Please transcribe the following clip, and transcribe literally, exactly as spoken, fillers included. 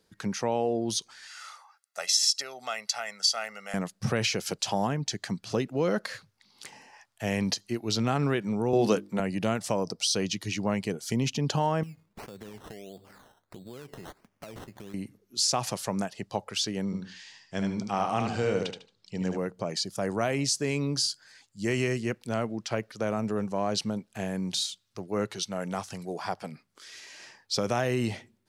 controls. They still maintain the same amount of pressure for time to complete work. And it was an unwritten rule that, no, you don't follow the procedure because you won't get it finished in time. So therefore, the workers basically suffer from that hypocrisy and, and are unheard in their workplace. If they raise things, yeah, yeah, yep, no, we'll take that under advisement, and the workers know nothing will happen. So they